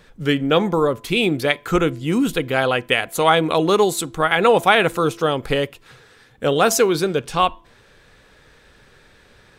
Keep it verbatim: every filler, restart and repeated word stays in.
the number of teams that could have used a guy like that. So I'm a little surprised. I know if I had a first round pick, unless it was in the top